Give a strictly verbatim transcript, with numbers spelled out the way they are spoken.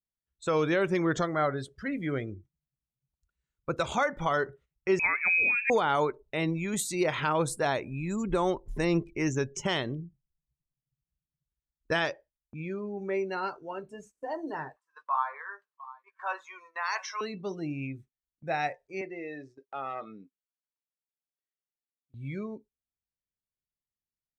So the other thing we were talking about is previewing. But the hard part is you go out and you see a house that you don't think is a ten, that you may not want to send that to the buyer because you naturally believe that it is um, you